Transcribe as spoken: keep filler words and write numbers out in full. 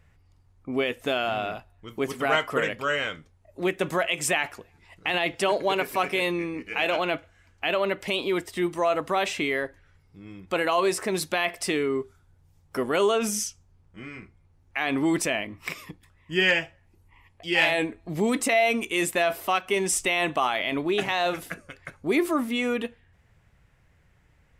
with uh mm. with, with, with Rap, Rap Critic brand. With the bra- exactly. And I don't want to fucking I don't want to I don't want to paint you with too broad a brush here, mm. but it always comes back to Gorillaz mm. and Wu-Tang. Yeah. Yeah. And Wu-Tang is that fucking standby. And we have we've reviewed